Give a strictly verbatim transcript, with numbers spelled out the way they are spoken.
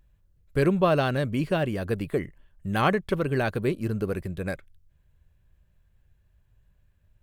பெரும்பாலான பீகாரி அகதிகள் நாடற்றவர்களாகவே இருந்து வருகின்றனர்.